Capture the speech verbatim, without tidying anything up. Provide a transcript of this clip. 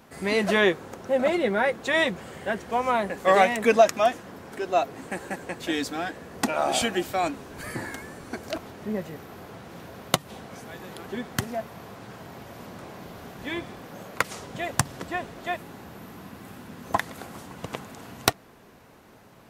Me and Jube. Hey, meet him, mate. Jube. That's Bomber. All right, Dan. Good luck, mate. Good luck. Cheers, mate. Oh. It should be fun. Here you go, Jube. Jube, here you go. Jube. Jube, Jube, Jube.